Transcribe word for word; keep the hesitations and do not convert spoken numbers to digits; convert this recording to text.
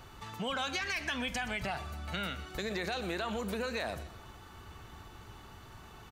Mood हो गया ना एकदम मीठा मीठा। हम्म, लेकिन जेठालाल मेरा मूड बिगड़ गया।